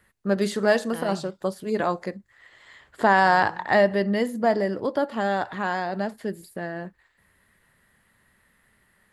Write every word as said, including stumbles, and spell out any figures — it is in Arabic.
ما بيشيلوهاش مثلا عشان ايوه. التصوير او كده. اه. فبالنسبة للقطط ه- هنفذ